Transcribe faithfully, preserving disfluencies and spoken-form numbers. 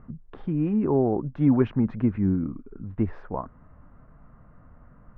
key, or do you wish me to give you this one?